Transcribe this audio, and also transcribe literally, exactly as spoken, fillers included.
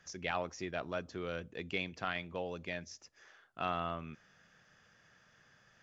the Galaxy that led to a, a game-tying goal against um,